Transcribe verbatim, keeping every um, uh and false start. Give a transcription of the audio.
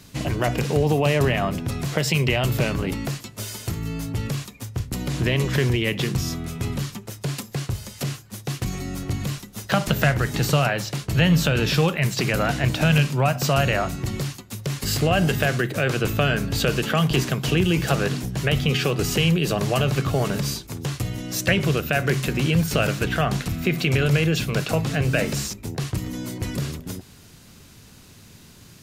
and wrap it all the way around, pressing down firmly. Then trim the edges. Cut the fabric to size, then sew the short ends together and turn it right side out. Slide the fabric over the foam so the trunk is completely covered, making sure the seam is on one of the corners. Staple the fabric to the inside of the trunk, fifty millimeters from the top and base.